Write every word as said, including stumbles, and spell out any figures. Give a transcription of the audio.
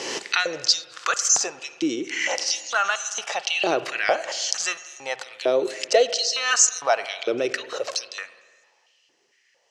आं जोबोद गोजोनदों दि जों लानाय रैखाथि राहाफोरा जोंनि नेटवर्कआव जायखिजाया साइबार गाग्लोबनायखौ होबथादों।